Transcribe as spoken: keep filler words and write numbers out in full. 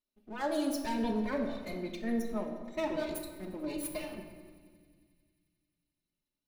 Riley is found in Burma and returns home, paralyzed from the waist down.